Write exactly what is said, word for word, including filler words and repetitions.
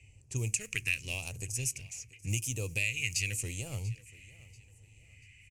to interpret that law out of existence. Nikki Dobey and Jennifer Young